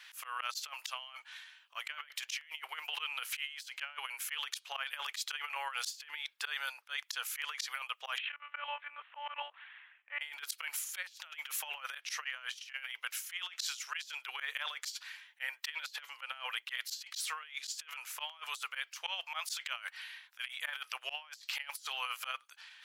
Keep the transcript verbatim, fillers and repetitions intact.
for uh, some time. I go back to junior Wimbledon a few years ago when Felix played Alex de Minaur in a semi. Demon beat uh, Felix, who went on to play Shapovalov in the final. And it's been fascinating to follow that trio's journey. But Felix has risen to where Alex and Dennis haven't been able to get. six three, seven five was about twelve months ago that he added the wise counsel of uh,